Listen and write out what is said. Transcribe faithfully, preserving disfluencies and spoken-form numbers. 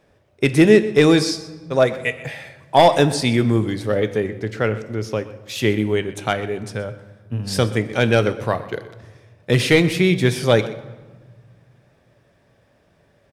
It didn't. It was like it, all M C U movies, right? They they try to this like shady way to tie it into mm-hmm. something, another project. And Shang-Chi just like